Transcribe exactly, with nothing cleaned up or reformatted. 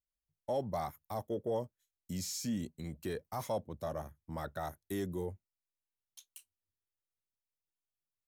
ọba akwụkwọ isii nke ahọpụtara maka ịgụ.